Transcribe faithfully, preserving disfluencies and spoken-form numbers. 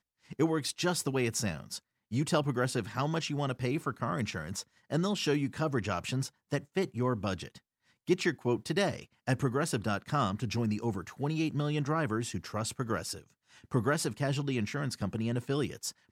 It works just the way it sounds. You tell Progressive how much you want to pay for car insurance, and they'll show you coverage options that fit your budget. Get your quote today at Progressive dot com to join the over twenty-eight million drivers who trust Progressive. Progressive Casualty Insurance Company and Affiliates.